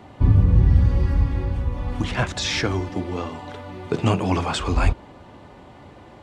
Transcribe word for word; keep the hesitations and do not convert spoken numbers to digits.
We have to show the world that not all of us were like